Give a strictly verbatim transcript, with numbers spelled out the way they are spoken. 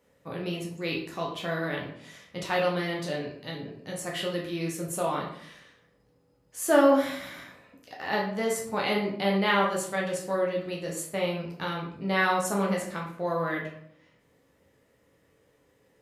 It means rape culture and entitlement and, and, and sexual abuse and so on. So at this point, and, and now this friend just forwarded me this thing. Um, now someone has come forward